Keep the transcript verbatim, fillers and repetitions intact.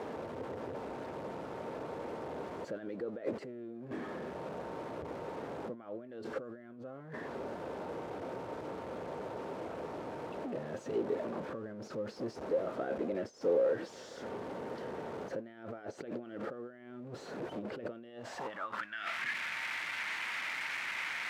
So let me go back to where my Windows programs are. Yeah, save it on my program sources, Delphi beginner source. So now if I select one of the programs and click on this, it'll open up.